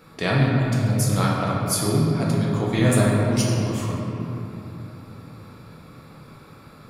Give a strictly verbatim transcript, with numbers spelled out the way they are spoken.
Deren internationale Adoption hatte mit Korea seinen Ursprung gefunden.